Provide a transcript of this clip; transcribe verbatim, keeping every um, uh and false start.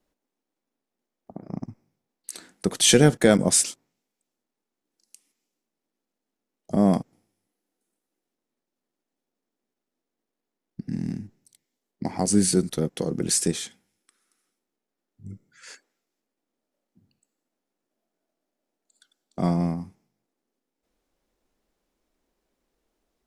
انت كنت شاريها بكام اصلا؟ اه. مم. محظوظ انتوا يا بتوع البلاي ستيشن. اه.